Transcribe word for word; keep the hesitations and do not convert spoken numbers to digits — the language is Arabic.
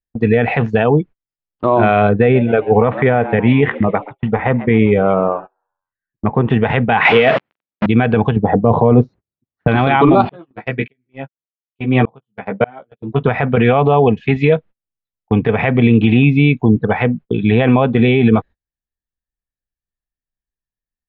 اللي هي الحفظ قوي. اه. آه زي الجغرافيا، تاريخ ما كنتش بحب، آه ما كنتش بحب احياء، دي ماده ما كنتش بحبها خالص. ثانويه كان عامه كلها ما كنتش حفظ. بحب كيمياء، كيمياء ما كنتش بحبها، لكن كنت بحب الرياضه والفيزياء. كنت بحب الانجليزي، كنت بحب اللي هي المواد اللي ايه اللي ما